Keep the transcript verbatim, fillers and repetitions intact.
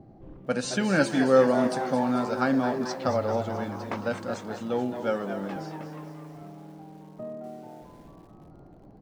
But as soon as we were around the corner, the high mountains covered all the wind and left us with low variable winds.